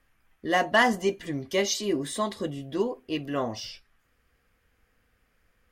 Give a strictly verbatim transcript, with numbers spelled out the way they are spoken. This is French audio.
La base des plumes cachées au centre du dos est blanche.